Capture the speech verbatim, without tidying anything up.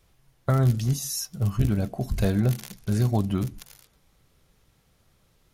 un BIS rue de la Courtelle, zéro deux,